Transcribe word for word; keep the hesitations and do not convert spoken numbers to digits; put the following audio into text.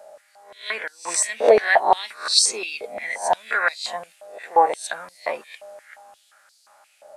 Later, we simply let life proceed in its own direction toward its own fate.